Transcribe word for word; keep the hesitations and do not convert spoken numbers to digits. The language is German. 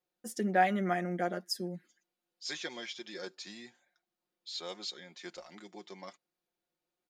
ist denn deine Meinung da dazu? Sicher möchte die I T serviceorientierte Angebote machen,